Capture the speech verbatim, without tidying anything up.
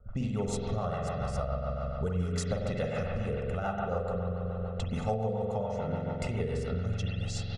Be your surprise, my son, when you expected a happy and glad welcome, to behold on the contrary tears and wretchedness.